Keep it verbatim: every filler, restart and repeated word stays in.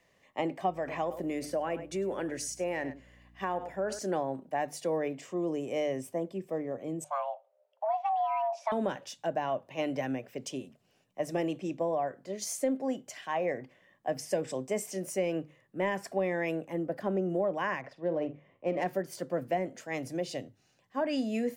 and covered health news, so I do understand how personal that story truly is. Thank you for your insight. We've been hearing so much about pandemic fatigue, as many people are they're simply tired of social distancing, mask wearing, and becoming more lax, really, in efforts to prevent transmission. How do you